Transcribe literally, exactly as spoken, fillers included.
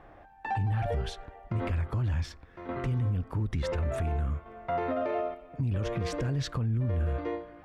y nardos ni caracolas tienen el cutis tan fino, ni los cristales con luna